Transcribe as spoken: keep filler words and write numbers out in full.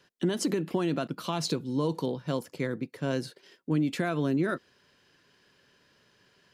And that's a good point about the cost of local healthcare, because when you travel in Europe,